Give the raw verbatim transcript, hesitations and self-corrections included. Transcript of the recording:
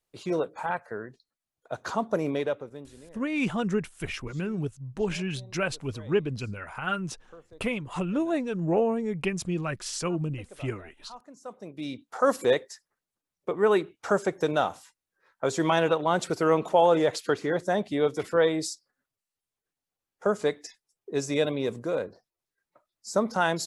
Hewlett-Packard, a company made up of engineers. three hundred fishwomen with bushes dressed with ribbons in their hands came hallooing and roaring against me like so many furies. How can something be perfect, but really perfect enough? I was reminded at lunch with our own quality expert here, thank you, of the phrase, perfect is the enemy of good. Sometimes